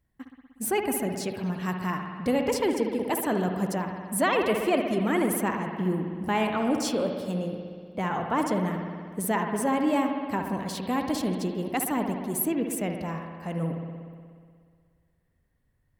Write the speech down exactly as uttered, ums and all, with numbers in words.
Zai kasance kamar haka. Daga tashar jirgin ƙasar Lokoja za a yi tafiyar kimanin sa'a biyu bayan an wuce Okene da Obajana. Za a bi Zaria kafin a shiga tashar jirgin ƙasa da ke Civic Center, Kano.